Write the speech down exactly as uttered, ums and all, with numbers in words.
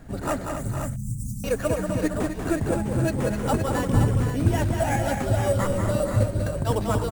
Here, come on, come on, good, good, good, good, good, good. Up on that. Yes, sir, let's go. Elbow front.